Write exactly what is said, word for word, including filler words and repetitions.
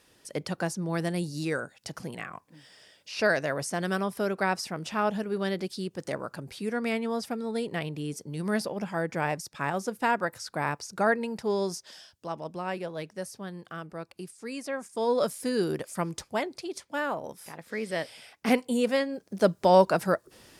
It took us more than a year to clean out. Sure, there were sentimental photographs from childhood we wanted to keep, but there were computer manuals from the late nineties, numerous old hard drives, piles of fabric scraps, gardening tools, blah, blah, blah. You'll like this one, um, Brooke. A freezer full of food from twenty twelve. Gotta freeze it. And even the bulk of her